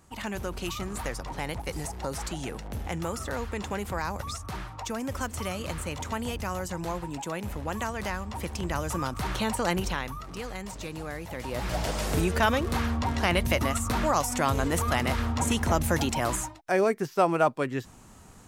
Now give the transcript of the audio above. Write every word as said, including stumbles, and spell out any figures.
eight hundred locations, there's a Planet Fitness close to you. And most are open twenty-four hours. Join the club today and save twenty-eight dollars or more when you join for one dollar down, fifteen dollars a month. Cancel anytime. Deal ends January thirtieth. Are you coming? Planet Fitness. We're all strong on this planet. See club for details. I like to sum it up by just